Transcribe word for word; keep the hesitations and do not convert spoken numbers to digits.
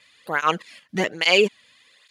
ground that may